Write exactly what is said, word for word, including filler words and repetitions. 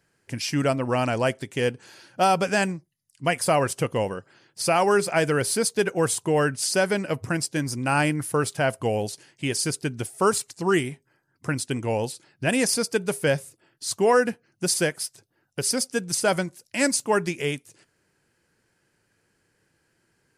can shoot on the run. I like the kid. Uh, but then Mike Sowers took over. Sowers either assisted or scored seven of Princeton's nine first-half goals. He assisted the first three Princeton goals. Then he assisted the fifth, scored the sixth, assisted the seventh, and scored the eighth.